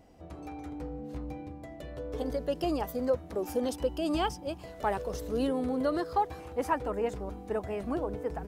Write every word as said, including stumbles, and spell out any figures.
Gente pequeña haciendo producciones pequeñas ¿eh? para construir un mundo mejor es alto riesgo, pero que es muy bonito también.